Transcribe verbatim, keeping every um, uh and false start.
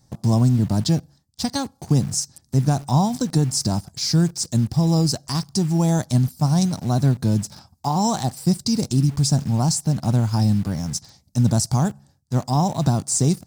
blowing your budget? Check out Quince. They've got all the good stuff, shirts and polos, activewear, and fine leather goods, all at fifty to eighty percent less than other high-end brands. And the best part? They're all about safe,